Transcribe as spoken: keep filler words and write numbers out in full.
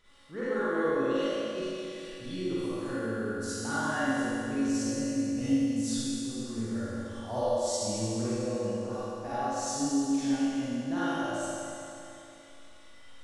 River Road, beautiful curves, lines of grace, and every bend sweep of the river, all steel rail and rock bow, smooth track and nada